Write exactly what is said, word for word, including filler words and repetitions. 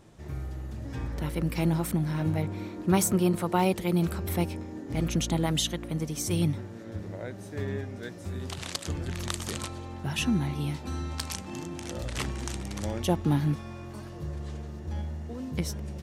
Darf eben keine Hoffnung haben, weil die meisten gehen vorbei, drehen den Kopf weg, werden schon schneller im Schritt, wenn sie dich sehen. dreizehn, sechzig, fünfundsiebzig, zehn. War schon mal hier. Ja, Job machen. Ist